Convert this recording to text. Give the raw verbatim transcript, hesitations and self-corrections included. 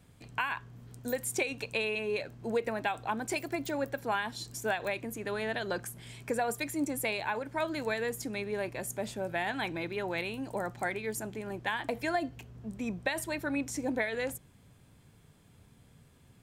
Ah, let's take a with and without. I'm gonna take a picture with the flash so that way I can see the way that it looks, because I was fixing to say I would probably wear this to maybe like a special event, like maybe a wedding or a party or something like that. I feel like the best way for me to compare this